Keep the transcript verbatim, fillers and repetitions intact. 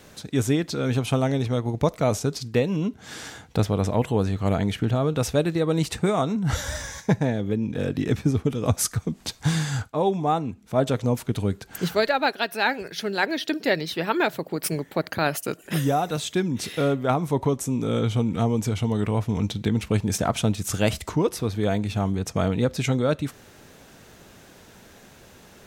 Ihr seht, ich habe schon lange nicht mehr gepodcastet, denn das war das Outro, was ich gerade eingespielt habe. Das werdet ihr aber nicht hören, wenn äh, die Episode rauskommt. Oh Mann, falscher Knopf gedrückt. Ich wollte aber gerade sagen, schon lange stimmt ja nicht. Wir haben ja vor kurzem gepodcastet. Ja, das stimmt. Äh, wir haben vor kurzem äh, schon, haben uns ja schon mal getroffen und dementsprechend ist der Abstand jetzt recht kurz, was wir eigentlich haben, wir zwei. Und ihr habt sie schon gehört, die